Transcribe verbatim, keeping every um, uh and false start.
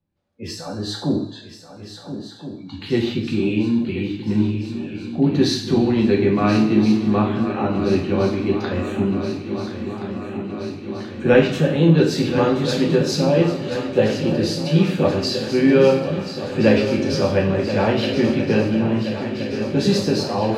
ist alles gut, ist alles, alles gut. In die Kirche gehen, beten, Gutes tun, in der Gemeinde mitmachen, andere Gläubige treffen. Vielleicht verändert sich manches mit der Zeit, vielleicht geht es tiefer als früher, vielleicht geht es auch einmal gleichgültiger hin. Das ist das Auf.